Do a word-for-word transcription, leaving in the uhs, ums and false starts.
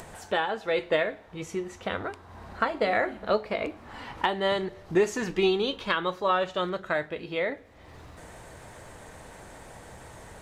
Spaz right there. Do you see this camera? Hi there. Okay. And then this is Beanie camouflaged on the carpet here.